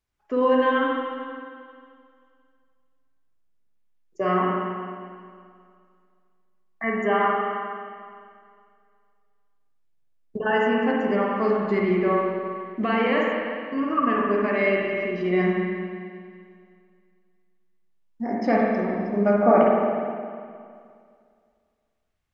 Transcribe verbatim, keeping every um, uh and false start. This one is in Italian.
Tona, già, eh già. Dai, sì, infatti te l'ho un po' suggerito. Vai, adesso non so, me lo puoi fare difficile. Eh, certo, sono d'accordo.